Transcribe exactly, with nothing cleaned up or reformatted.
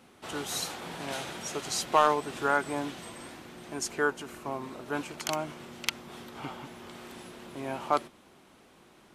There's, yeah, such a Spyro the Dragon and his character from Adventure Time. Yeah, hot.